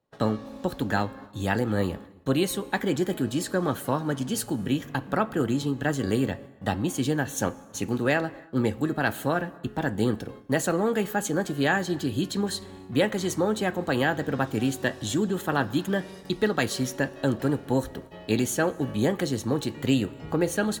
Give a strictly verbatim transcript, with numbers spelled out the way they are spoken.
Japão, Portugal e Alemanha. Por isso, acredita que o disco é uma forma de descobrir a própria origem brasileira da miscigenação. Segundo ela, um mergulho para fora e para dentro. Nessa longa e fascinante viagem de ritmos, Bianca Gismonti é acompanhada pelo baterista Júlio Falavigna e pelo baixista Antônio Porto. Eles são o Bianca Gismonti Trio. Começamos